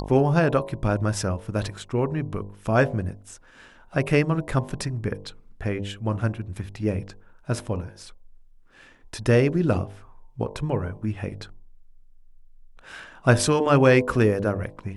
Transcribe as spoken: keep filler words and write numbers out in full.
For I had occupied myself with that extraordinary book five minutes, I came on a comforting bit, page one hundred fifty-eight, as follows. Today we love what tomorrow we hate. I saw my way clear directly.